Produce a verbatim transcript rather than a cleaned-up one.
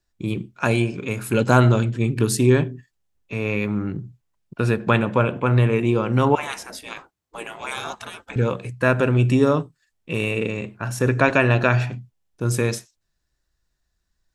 y ahí eh, flotando in- inclusive. Eh, entonces, bueno, pon- ponele, digo, no voy a esa ciudad, bueno, voy a otra, pero está permitido eh, hacer caca en la calle. Entonces,